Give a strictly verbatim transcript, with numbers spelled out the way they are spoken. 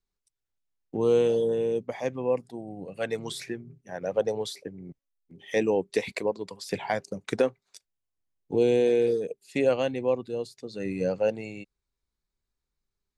وبحب برضو أغاني مسلم، يعني أغاني مسلم حلوة وبتحكي برضو تفاصيل حياتنا وكده. وفي أغاني برضو يا اسطى زي أغاني